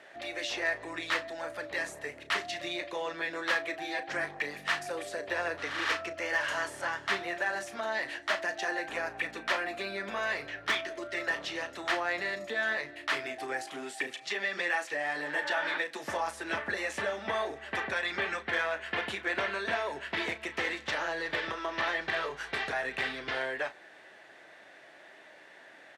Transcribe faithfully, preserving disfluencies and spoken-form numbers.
Vive share ਕੁੜੀਏ ਤੂੰ ਹੈ fantastic ਖਿੱਚਦੀ ਏ ਕੋਲ ਮੈਨੂੰ ਲੱਗਦੀ attractive so seductive ਨੀ ਇੱਕ ਤੇਰਾ ਹਾਸਾ ਮਿਲੇ ਦਾ smile ਪਤਾ ਚੱਲ ਗਿਆ ਕਿ ਤੂੰ ਬਣ ਗਈ ਏ mine beat ਉੱਤੇ ਨੱਚਿਆ ਤੂੰ wine and dine ਨਹੀਂ ਤੂੰ exclusive ਜਿਵੇਂ ਮੇਰਾ style ਨਾ ਜਾਮੀ ਮੈਂ ਤੂੰ fast ਨਾ play slow mo ਤੂੰ ਕਰੀ ਮੈਨੂੰ ਪਿਆਰ but keep it on the low ਨੀ ਇੱਕ ਤੇਰੀ ਚਾਲ ਵੇ my mind blow ਤੂੰ ਕਰ ਗਈ ਏ murder